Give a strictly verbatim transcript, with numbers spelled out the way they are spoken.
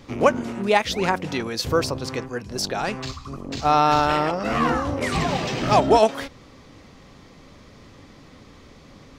What we actually have to do is, first I'll just get rid of this guy. Uh... Oh, whoa!